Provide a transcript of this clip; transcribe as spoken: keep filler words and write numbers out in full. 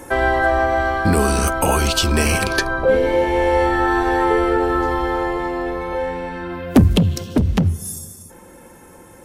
Noget originalt.